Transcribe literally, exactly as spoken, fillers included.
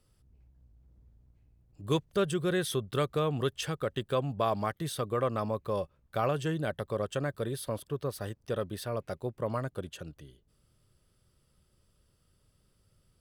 ଗୁପ୍ତଯୁଗରେ ଶୂଦ୍ରକ ମୃଚ୍ଛକଟିକମ୍ ବା ମାଟିଶଗଡ଼ ନାମକ କାଳଜୟୀ ନାଟକ ରଚନା କରି ସଂସ୍କୃତ ସାହିତ୍ୟର ବିଶାଳତାକୁ ପ୍ରମାଣ କରିଛନ୍ତି ।